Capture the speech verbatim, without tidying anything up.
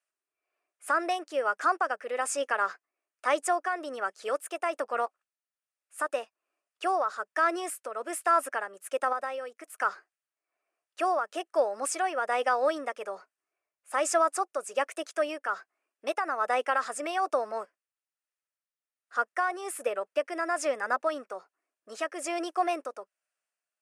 さん連休は寒波が来るらしいから体調管理には気をつけたいところ。さて、今日はハッカーニュースとロブスターズから見つけた話題をいくつか。今日は結構面白い話題が多いんだけど、最初はちょっと自虐的というかメタな話題から始めようと思う。ハッカーニュースでろっぴゃくななじゅうななポイント、にひゃくじゅうにコメントと